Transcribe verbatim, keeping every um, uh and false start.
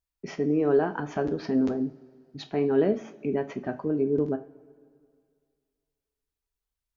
zeniola azaldu zenuen, espainolez idatzitako liburu batean.